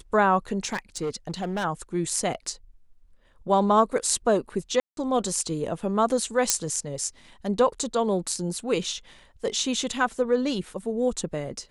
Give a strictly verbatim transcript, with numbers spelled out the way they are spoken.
brow contracted and her mouth grew set, while Margaret spoke with gentle modesty of her mother's restlessness and Doctor Donaldson's wish that she should have the relief of a waterbed.